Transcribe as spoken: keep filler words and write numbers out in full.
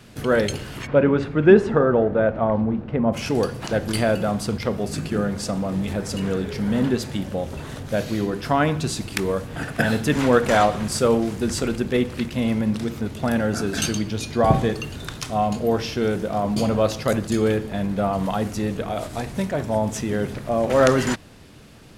Fray. But it was for this hurdle that um, we came up short, that we had um, some trouble securing someone. We had some really tremendous people that we were trying to secure, and it didn't work out. And so the sort of debate became in, with the planners is, should we just drop it, um, or should um, one of us try to do it? And um, I did, uh, I think I volunteered, uh, or I was